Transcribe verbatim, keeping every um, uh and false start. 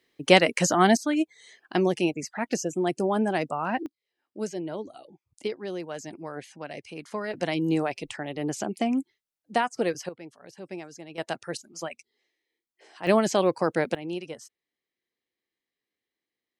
I get it. Because honestly, I'm looking at these practices and like the one that I bought was a no-low. It really wasn't worth what I paid for it, but I knew I could turn it into something. That's what I was hoping for. I was hoping I was going to get that person. It was like, I don't want to sell to a corporate, but I need to get